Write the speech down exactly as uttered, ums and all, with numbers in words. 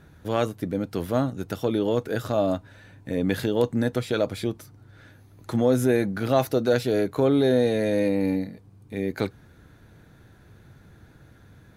החברה הזאת היא באמת טובה, זה אתה יכול לראות איך המחירות נטו שלה פשוט כמו איזה גרף, אתה יודע שכל...